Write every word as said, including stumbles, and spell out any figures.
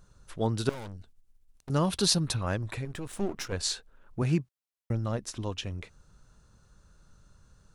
wandered on, and after some time came to a fortress, where he bought a night's lodging.